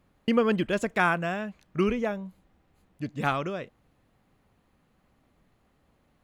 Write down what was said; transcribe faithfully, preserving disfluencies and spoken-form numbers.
นี่มันมันหยุดราชการนะรู้หรือยังหยุดยาวด้วย